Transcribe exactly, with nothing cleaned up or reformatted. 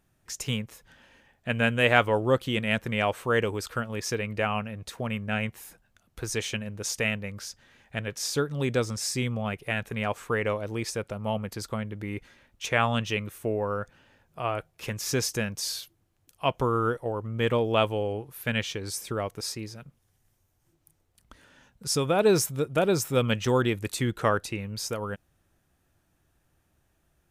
sixteenth. And then they have a rookie in Anthony Alfredo, who's currently sitting down in twenty-ninth position in the standings. And it certainly doesn't seem like Anthony Alfredo, at least at the moment, is going to be challenging for uh, consistent upper or middle level finishes throughout the season. So that is the, that is the majority of the two car teams that we're going